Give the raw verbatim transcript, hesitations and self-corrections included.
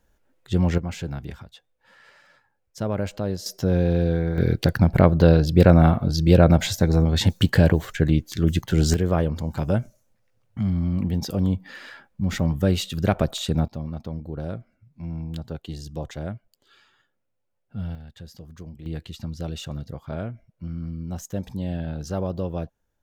gdzie może maszyna wjechać. Cała reszta jest tak naprawdę zbierana, zbierana przez tak zwanych właśnie pickerów, czyli ludzi, którzy zrywają tą kawę, więc oni muszą wejść, wdrapać się na tą, na tą górę, na to jakieś zbocze, często w dżungli, jakieś tam zalesione trochę, następnie załadować